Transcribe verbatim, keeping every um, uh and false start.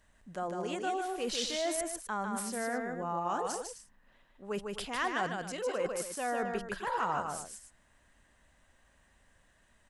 The little fish's answer was, "We cannot do it, sir, because..."